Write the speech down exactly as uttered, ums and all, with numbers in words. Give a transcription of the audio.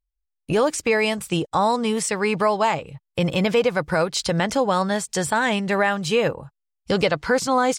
You'll experience the all-new Cerebral Way, an innovative approach to mental wellness designed around you. You'll get a personalized